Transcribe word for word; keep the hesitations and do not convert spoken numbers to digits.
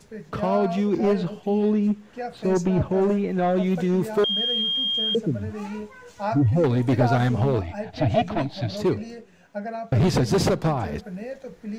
called you is holy, so be holy in all you do. Be holy because I am holy. So he quotes this too. He says this applies.